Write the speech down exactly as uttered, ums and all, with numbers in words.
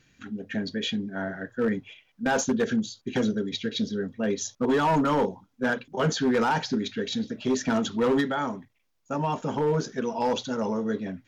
from the transmission uh, occurring. And that's the difference because of the restrictions that are in place. But we all know that once we relax the restrictions, the case counts will rebound. Thumb off the hose, it'll all start all over again.